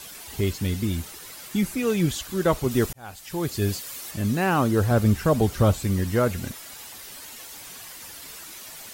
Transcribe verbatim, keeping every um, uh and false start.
case may be, you feel you've screwed up with your past choices, and now you're having trouble trusting your judgment.